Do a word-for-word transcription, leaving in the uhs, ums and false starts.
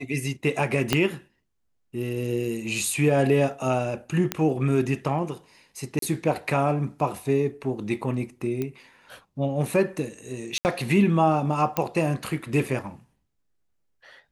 visité Agadir et je suis allé euh, plus pour me détendre. C'était super calme, parfait pour déconnecter. En, en fait, euh, chaque ville m'a m'a apporté un truc différent.